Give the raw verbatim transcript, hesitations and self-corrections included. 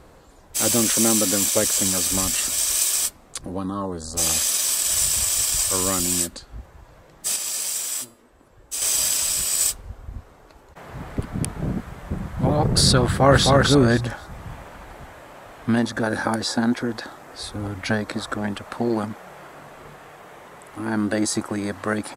I don't remember them flexing as much when I was uh, running it. Well, so far so good. Mitch got high centered, so Jake is going to pull him. I'm basically a braking